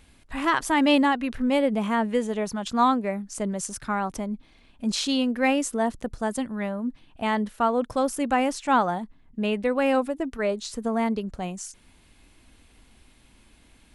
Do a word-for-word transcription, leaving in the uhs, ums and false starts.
"Perhaps I may not be permitted to have visitors much longer," said Missus Carleton, and she and Grace left the pleasant room and, followed closely by Estralla, made their way over the bridge to the landing place.